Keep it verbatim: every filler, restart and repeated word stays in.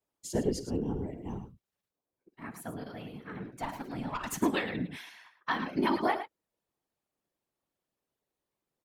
that is going on right now. Absolutely. Um, definitely a lot to learn. Um, now, what